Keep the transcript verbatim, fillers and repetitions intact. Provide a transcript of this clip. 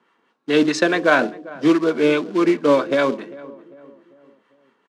leydi Senegal julɓe ɓe ɓuri ɗo hewde